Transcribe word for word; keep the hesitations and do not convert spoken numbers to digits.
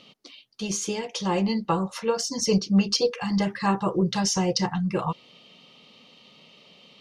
Die sehr kleinen Bauchflossen sind mittig an der Körperunterseite angeordnet.